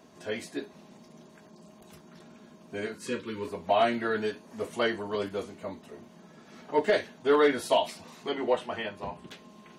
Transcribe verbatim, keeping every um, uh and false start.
taste it. Then it simply was a binder, and it the flavor really doesn't come through. Okay, they're ready to sauce. Let me wash my hands off.